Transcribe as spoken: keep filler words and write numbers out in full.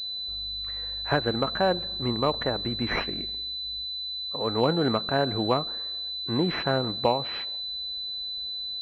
هذا المقال من موقع بي بي سي. عنوان المقال هو نيسان بوس